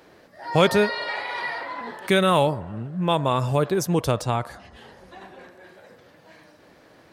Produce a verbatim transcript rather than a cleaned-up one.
Heute, genau, Mama, heute ist Muttertag.